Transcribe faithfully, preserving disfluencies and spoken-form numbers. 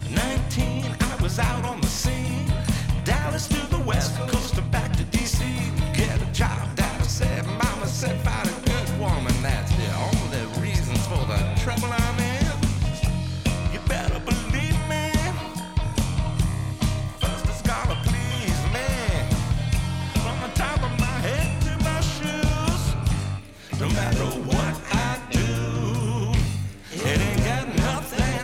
nineteen, I was out on the scene. Dallas to the west coast or back to D C. Get a job, Dad said. Mama said, find a good woman. That's the only reason for the trouble I'm in. You better believe me. First it's gotta please me. From the top of my head to my shoes. No matter what I do, it ain't got nothing.